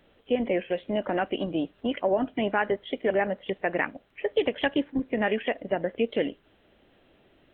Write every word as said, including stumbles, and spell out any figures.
cięte już rośliny konopie indyjskich o łącznej wadze trzy kilogramy trzysta gramów. Wszystkie te krzaki funkcjonariusze zabezpieczyli.